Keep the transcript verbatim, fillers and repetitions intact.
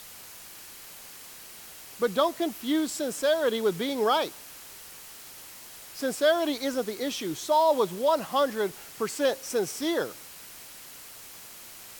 But don't confuse sincerity with being right. Sincerity isn't the issue. Saul was one hundred percent sincere.